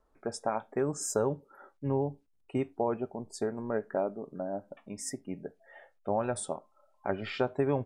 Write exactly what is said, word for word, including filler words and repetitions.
prestar atenção no que pode acontecer no mercado, né, em seguida. Então olha só, a gente já teve um